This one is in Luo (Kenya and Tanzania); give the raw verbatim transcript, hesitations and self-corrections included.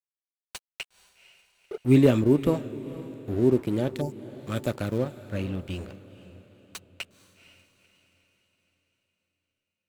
William Ruto, Uhuru Kenyatta, Martha Karua, Raila Odinga.